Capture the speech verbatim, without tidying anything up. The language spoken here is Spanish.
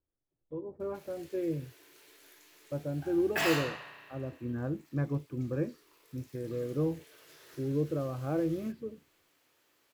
Todo fue bastante, bastante duro, pero a la final me acostumbré. Mi cerebro pudo trabajar en eso